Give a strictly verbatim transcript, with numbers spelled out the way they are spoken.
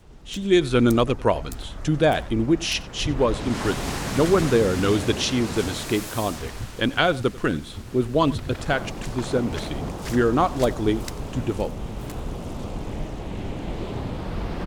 She lives in another province, to that in which she was imprisoned. No one there knows that she is an escaped convict, and as the prince was once attached to this embassy, we are not likely to divulge.